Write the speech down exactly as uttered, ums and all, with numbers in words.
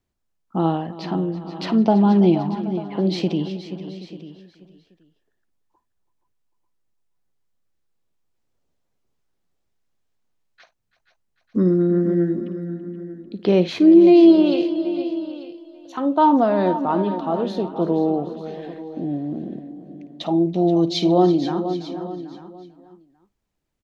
아, 참 참담하네요, 현실이. 음, 이게 심리 상담을 많이 받을 수 있도록 음, 정부 지원이나